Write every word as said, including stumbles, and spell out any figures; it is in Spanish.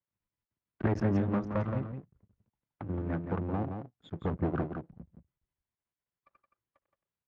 Tres años más tarde, Nina formó su propio grupo.